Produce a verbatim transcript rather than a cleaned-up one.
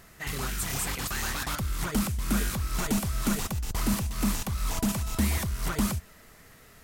Back in like ten seconds flat. Right, right, right, right.